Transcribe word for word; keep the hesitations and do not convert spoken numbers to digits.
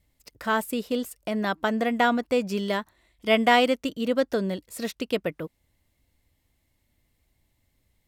Khasi hills എന്ന പന്ത്രണ്ടാമത്തെ ജില്ല രണ്ടായിരത്തിഇരുപത്തൊന്നിൽ സൃഷ്ടിക്കപ്പെട്ടു.